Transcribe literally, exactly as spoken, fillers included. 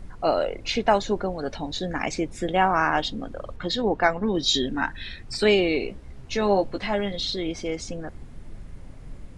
呃，去到处跟我的同事拿一些资料啊什么的。可是我刚入职嘛，所以就不太认识一些新的